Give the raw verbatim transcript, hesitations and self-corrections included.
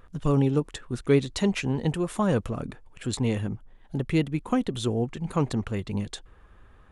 The pony looked with great attention into a fire-plug which was near him, and appeared to be quite absorbed in contemplating it.